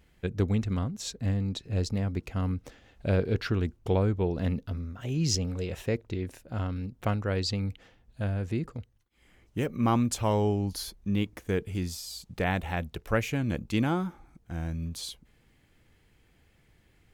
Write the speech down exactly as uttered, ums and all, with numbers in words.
the winter months and has now become a, a truly global and amazingly effective um, fundraising uh, vehicle. Yep, Mum told Nick that his dad had depression at dinner, and